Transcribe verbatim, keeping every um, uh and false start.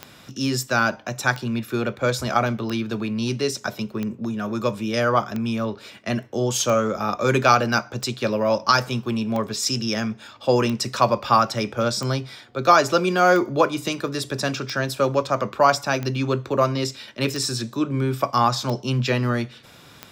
is that attacking midfielder. Personally, I don't believe that we need this. I think we, we you know, we've got Vieira, Emile, and also uh, Odegaard in that particular role. I think we need more of a C D M holding to cover Partey personally. But guys, let me know what you think of this potential transfer, what type of price tag that you would put on this, and if this is a good move for Arsenal in January.